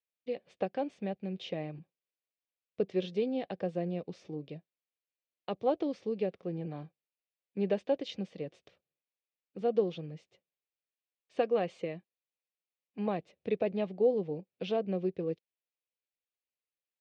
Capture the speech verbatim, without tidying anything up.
Или стакан с мятным чаем. Подтверждение оказания услуги. Оплата услуги отклонена. Недостаточно средств. Задолженность. Согласие. Мать, приподняв голову, жадно выпила